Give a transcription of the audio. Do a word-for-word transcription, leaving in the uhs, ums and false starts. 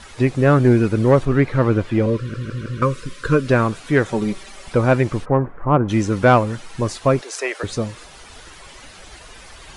Dick now knew that the North would recover the field, and South, cut down fearfully, though having performed prodigies of valor, must fight to save herself.